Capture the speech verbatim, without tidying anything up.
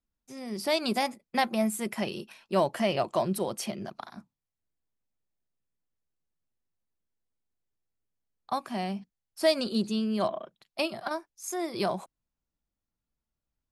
是，所以你在那边是可以有可以有工作签的吗？OK，所以你已经有，诶，啊，是有